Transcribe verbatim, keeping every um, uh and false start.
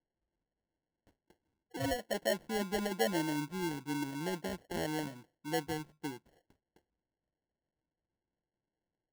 Ile kachasị ogologo na Nigeria dị na Lagos Island, Lagos State.